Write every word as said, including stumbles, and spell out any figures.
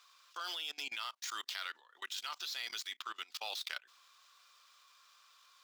firmly in the not true category, which is not the same as the proven false category.